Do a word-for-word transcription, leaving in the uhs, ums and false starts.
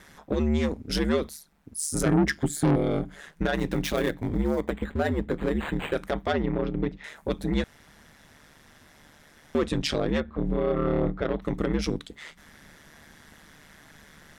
Он не живет за ручку с э, нанятым человеком. У него таких нанятых, в зависимости от компании, может быть, вот нет сотен человек в коротком промежутке.